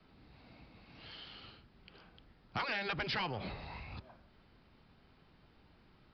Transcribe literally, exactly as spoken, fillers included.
I'm going to end up in trouble.